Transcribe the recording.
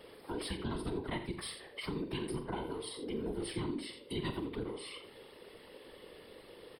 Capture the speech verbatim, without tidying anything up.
Els segles democràtics són plens de proves, d'innovacions i d'aventures.